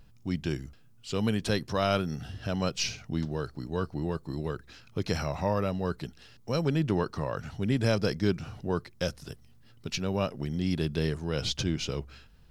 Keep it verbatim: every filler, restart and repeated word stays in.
We do. So many take pride in how much we work. We work, we work, we work. Look at how hard I'm working. Well, we need to work hard. We need to have that good work ethic. But you know what? We need a day of rest too. So